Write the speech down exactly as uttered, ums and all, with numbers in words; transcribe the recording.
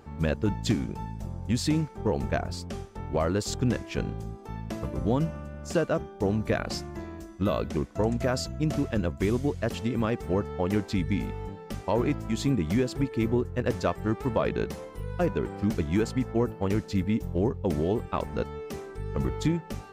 Method two. Using Chromecast. Wireless connection. Number one. Set up Chromecast. Plug your Chromecast into an available H D M I port on your T V. Power it using the U S B cable and adapter provided, either through a U S B port on your T V or a wall outlet. Number two.